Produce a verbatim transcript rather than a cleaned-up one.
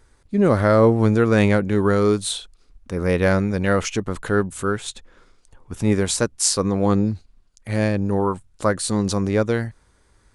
You know how, when they're laying out new roads, they lay down the narrow strip of curb first, with neither sets on the one hand nor flagstones on the other?